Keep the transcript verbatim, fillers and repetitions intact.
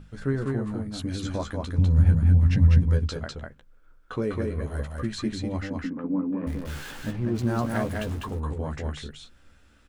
For three or four nights, Missus Hawkins and Laura had been watching her in the bedside. Clay had arrived preceding Washington by one day, and he was now added to the corps of watchers.